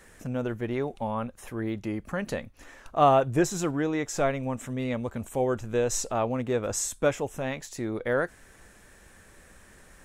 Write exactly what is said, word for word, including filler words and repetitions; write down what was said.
Another video on three D printing. Uh, this is a really exciting one for me. I'm looking forward to this. Uh, I want to give a special thanks to Eric